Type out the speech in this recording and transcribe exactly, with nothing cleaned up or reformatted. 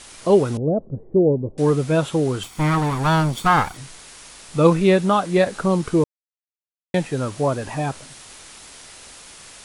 Owen leapt ashore before the vessel was fairly alongside, though he had not yet come to a comprehension of what had happened.